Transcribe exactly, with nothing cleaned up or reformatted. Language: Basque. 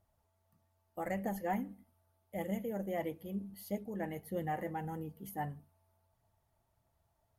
Horretaz gain, erregeordearekin sekulan ez zuen harreman onik izan.